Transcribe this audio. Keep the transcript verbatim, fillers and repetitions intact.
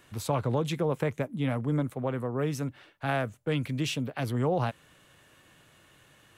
The psychological effect that, you know, women, for whatever reason, have been conditioned, as we all have,